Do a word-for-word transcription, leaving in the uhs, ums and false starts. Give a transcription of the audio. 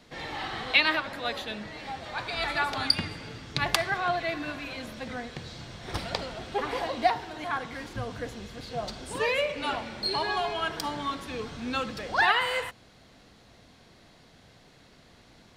And I have a collection. Okay, I got one. My favorite holiday movie is The Grinch. Definitely How the Grinch Stole Christmas, for sure. See? No. Home Alone one, Home Alone two. No debate. What? Guys,